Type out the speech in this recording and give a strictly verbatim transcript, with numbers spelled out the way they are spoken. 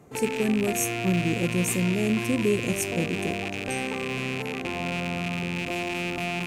Subsequent works on the adjacent land to be expedited.